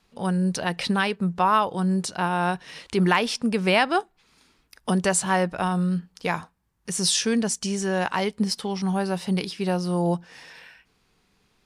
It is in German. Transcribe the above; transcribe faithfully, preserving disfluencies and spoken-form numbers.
und äh, Kneipen, Bar und äh, dem leichten Gewerbe. Und deshalb, ähm, ja, ist es schön, dass diese alten historischen Häuser, finde ich, wieder so